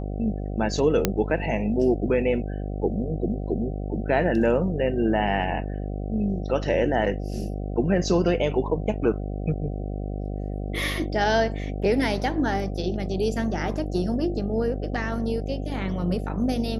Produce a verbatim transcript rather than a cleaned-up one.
mà số lượng của khách hàng mua của bên em cũng cũng cũng cũng khá là lớn, nên là có thể là cũng hên xui thôi, em cũng không chắc được. Trời ơi, kiểu này chắc mà chị mà chị đi săn giải chắc chị không biết chị mua biết bao nhiêu cái cái hàng mà mỹ phẩm bên em